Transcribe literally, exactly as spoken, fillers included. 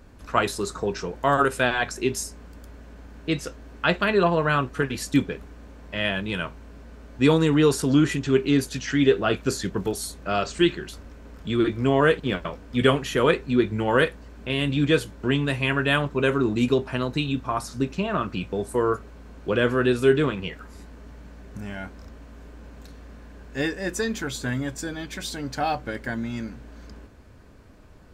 priceless cultural artifacts. It's, it's, I find it all around pretty stupid. And, you know, the only real solution to it is to treat it like the Super Bowl uh, streakers. You ignore it, you know, you don't show it, you ignore it, and you just bring the hammer down with whatever legal penalty you possibly can on people for whatever it is they're doing here. Yeah. It, it's interesting. It's an interesting topic. I mean,